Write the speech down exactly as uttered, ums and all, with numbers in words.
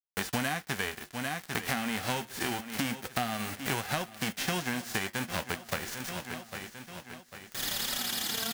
when activated. When activated, the county hopes it will keep, um, it will help keep children safe in public places.